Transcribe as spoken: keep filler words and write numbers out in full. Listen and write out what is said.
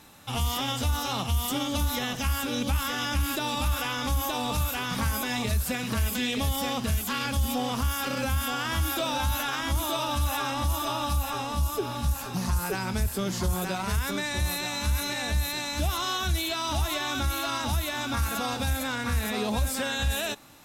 آقا توی قلبم دارم دارم همه زندگیمو از محرم دارم حرم تو شده همه دنیای من ارباب منه حسین